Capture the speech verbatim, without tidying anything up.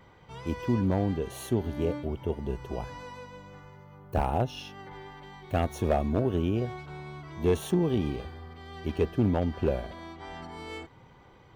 et tout le monde souriait autour de toi. Tâche, quand tu vas mourir, de sourire et que tout le monde pleure.